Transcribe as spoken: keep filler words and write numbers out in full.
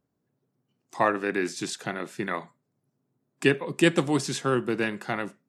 part of it is just kind of, you know, get get the voices heard, but then kind of